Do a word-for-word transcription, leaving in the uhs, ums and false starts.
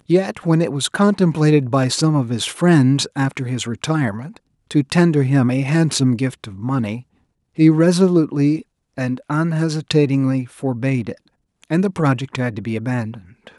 Yet when it was contemplated by some of his friends after his retirement to tender him a handsome gift of money, he resolutely and unhesitatingly forbade it, and the project had to be abandoned.